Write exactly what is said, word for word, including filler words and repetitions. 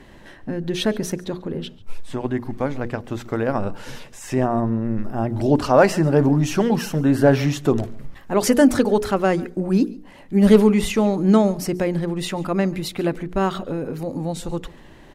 de chaque secteur collège. Ce redécoupage de la carte scolaire, c'est un, un gros travail, c'est une révolution ou ce sont des ajustements ? Alors c'est un très gros travail, oui. Une révolution, non, c'est pas une révolution quand même, puisque la plupart euh, vont, vont se retrouver.